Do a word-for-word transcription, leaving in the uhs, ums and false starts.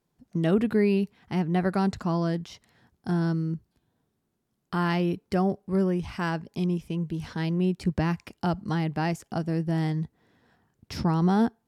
no degree. I have never gone to college. Um, I don't really have anything behind me to back up my advice other than trauma